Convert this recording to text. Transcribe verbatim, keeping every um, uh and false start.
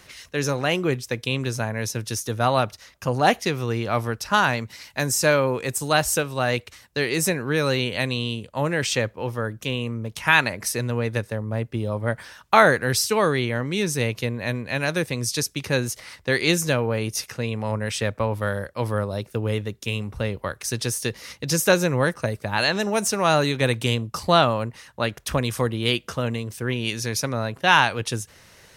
there's a language that game designers have just developed collectively over time. And so it's less of like, there isn't really any ownership over game mechanics in the way that there might be over art or story or music and, and, and other things, just because there is no way to claim ownership over, over like the way that gameplay works. It just, it just doesn't work like that. And then once in a while you get a game clone, like twenty forty-eight cloning threes or something like that, which is